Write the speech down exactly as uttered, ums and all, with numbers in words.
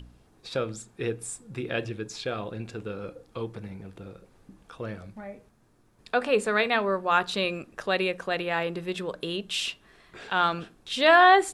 shoves its the edge of its shell into the opening of the clam. Right. Okay, so right now we're watching Colletia colletii individual H um, just